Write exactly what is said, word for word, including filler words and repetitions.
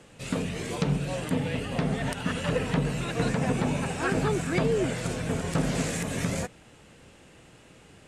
I'm so green.